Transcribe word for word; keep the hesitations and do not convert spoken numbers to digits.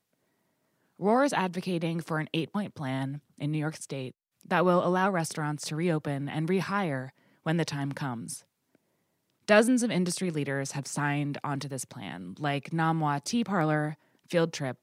Roar is advocating for an eight-point plan in New York State that will allow restaurants to reopen and rehire when the time comes. Dozens of industry leaders have signed onto this plan, like Nam Hwa Tea Parlor, Field Trip,